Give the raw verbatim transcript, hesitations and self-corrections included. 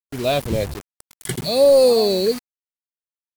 He's laughing at you. Oh!